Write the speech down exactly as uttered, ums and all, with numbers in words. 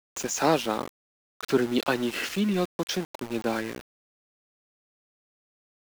cesarza, który mi ani chwili odpoczynku nie daje.